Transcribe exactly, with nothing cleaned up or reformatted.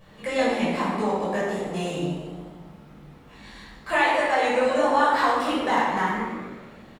ก็ยังเห็นทำตัวปกติดีใครจะไปรู้ว่าเขาคิดแบบนั้น